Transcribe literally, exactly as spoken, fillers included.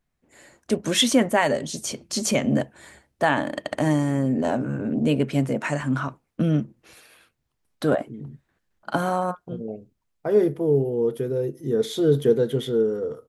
就不是现在的，之前之前的，但嗯，那那个片子也拍得很好，嗯，对，嗯，啊、嗯，还有一部我觉得也是觉得就是